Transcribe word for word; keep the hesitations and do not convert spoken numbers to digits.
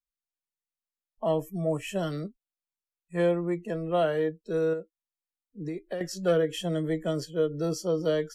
of motion. Here we can write uh, the x direction. If we consider this as x,